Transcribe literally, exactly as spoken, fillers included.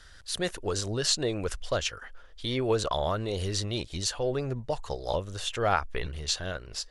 Smith was listening with pleasure. He was on his knees, holding the buckle of the strap in his hands.